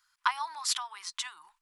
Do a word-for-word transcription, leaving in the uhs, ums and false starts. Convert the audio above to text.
I almost always do.